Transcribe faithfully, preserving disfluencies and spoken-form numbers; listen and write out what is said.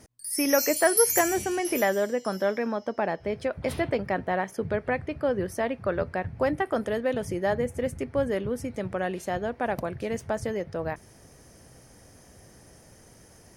Si lo que estás buscando es un ventilador de control remoto para techo, este te encantará, súper práctico de usar y colocar. Cuenta con tres velocidades, tres tipos de luz y temporalizador para cualquier espacio de tu hogar.